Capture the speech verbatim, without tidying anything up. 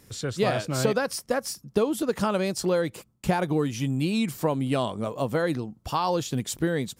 assist yeah, last night. So that's that's those are the kind of ancillary c- categories you need from Young, a, a very polished and experienced